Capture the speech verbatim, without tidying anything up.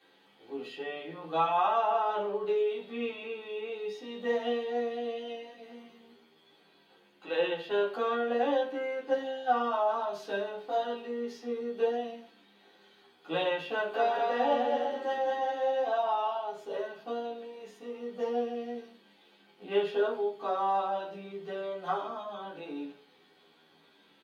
ಉಷೆಯುಗಾರುಡಿ ಬೀಸಿದೆ ಕ್ಲೇಶ ಕಳೆದಿದೆ ಆಸೆ ಫಲಿಸಿದೆ ಕ್ಲೇಶ ಕಳೆದಿದೆ ಆಸೆ ಫಲಿಸಿದೆ ಯಶವು ಕಾದಿದೆ ನಾಡಿ